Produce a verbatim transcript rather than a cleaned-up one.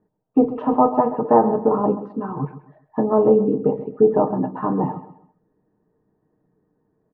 Bydd trafodaeth o fewn y blaid nawr yng ngoleuni beth ddigwyddodd yn y panel.